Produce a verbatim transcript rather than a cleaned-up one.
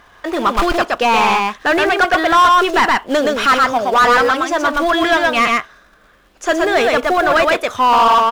ฉันถึงมาพูดกับแกแล้วนี่มันก็เป็นรอบที่แบบหนึ่งพันของวันแล้วมั้งที่ฉันมาพูดเรื่องเนี้ยฉันเหนื่อยจะพูดเอาไว้เจ็บคอ